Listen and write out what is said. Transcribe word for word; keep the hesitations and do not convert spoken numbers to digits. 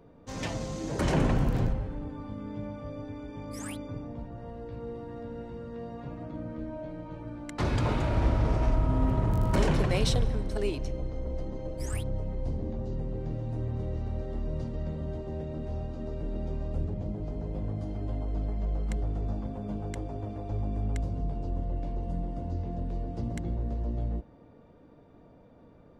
Incubation complete.